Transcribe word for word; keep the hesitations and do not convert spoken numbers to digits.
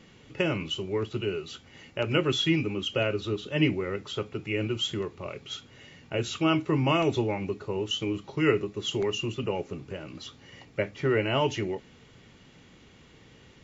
Pens, the worse it is. I've never seen them as bad as this anywhere except at the end of sewer pipes. I swam for miles along the coast, and it was clear that the source was the dolphin pens. Bacteria and algae were